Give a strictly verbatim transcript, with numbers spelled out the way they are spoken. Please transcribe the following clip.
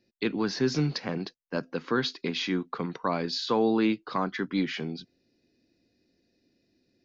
It was his intent that the first issue comprise solely contributions.